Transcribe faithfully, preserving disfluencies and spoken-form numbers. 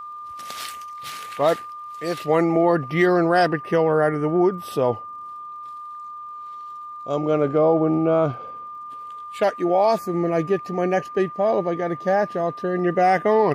But it's one more deer and rabbit killer out of the woods, so I'm going to go and uh, shut you off, and when I get to my next bait pile, if I got a catch, I'll turn you back on.